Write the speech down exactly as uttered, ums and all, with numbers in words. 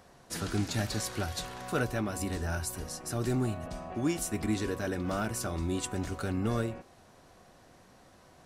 Făcând ceea ce-ți place, fără teama zilei de astăzi sau de mâine. Uiți de grijile tale mari sau mici, pentru că noi